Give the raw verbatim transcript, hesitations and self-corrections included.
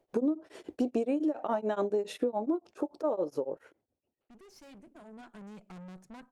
Bunu bir biriyle aynı anda yaşıyor olmak çok daha zor. Bir de şey değil mi? Ona, hani, anlatmak